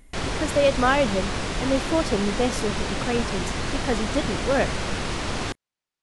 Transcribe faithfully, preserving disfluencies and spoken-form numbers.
because they admired him and they thought him the best sort of acquaintance because he didn't work.